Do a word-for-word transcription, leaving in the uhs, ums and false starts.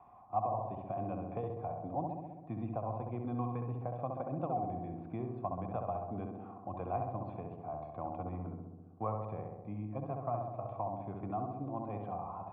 aber auch sich verändernde Fähigkeiten und die sich daraus ergebende Notwendigkeit von Veränderungen in den Skills von Mitarbeitenden und der Leistungsfähigkeit der Unternehmen. Workday, die Enterprise-Plattform für Finanzen und H R, hat